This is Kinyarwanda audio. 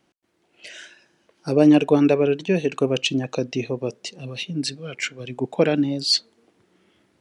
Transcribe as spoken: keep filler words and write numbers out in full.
Abanyarwanda bararyoherwa bacinya akadiho bati “Abahinzi bacu bari gukora neza